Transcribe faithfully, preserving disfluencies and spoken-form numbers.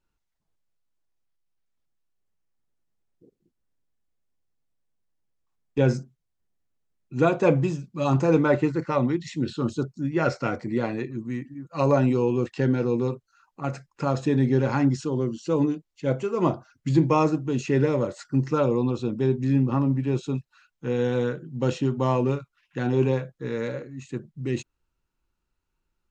Ya zaten biz Antalya merkezde kalmayı düşünmüyoruz. Sonuçta yaz tatili yani bir Alanya olur, Kemer olur. Artık tavsiyene göre hangisi olabilirse onu şey yapacağız ama bizim bazı şeyler var, sıkıntılar var. Onları sonra benim, bizim hanım biliyorsun e, başı bağlı. Yani öyle e, işte